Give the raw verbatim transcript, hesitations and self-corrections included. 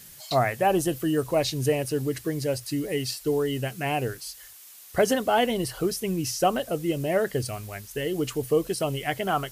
All right, that is it for your questions answered, which brings us to a story that matters. President Biden is hosting the Summit of the Americas on Wednesday, which will focus on the economic